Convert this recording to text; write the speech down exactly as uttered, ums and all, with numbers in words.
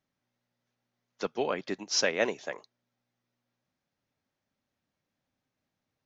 The boy didn't say anything.